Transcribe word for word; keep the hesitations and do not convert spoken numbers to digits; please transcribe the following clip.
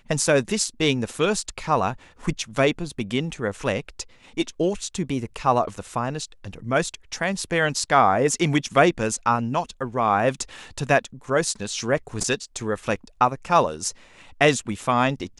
And so this being the first colour which vapours begin to reflect, it ought to be the colour of the finest and most transparent skies in which vapours are not arrived to that grossness requisite to reflect other colours, as we find it